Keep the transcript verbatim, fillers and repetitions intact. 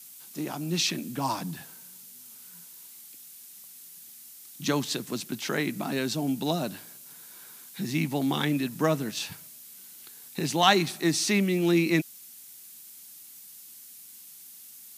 the omniscient God. Joseph was betrayed by his own blood, his evil-minded brothers. His life is seemingly in